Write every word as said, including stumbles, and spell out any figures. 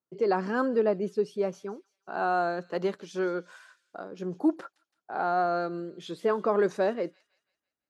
C'était la reine de la dissociation, heu, c'est-à-dire que je, heu, je me coupe, hem, je sais encore le faire et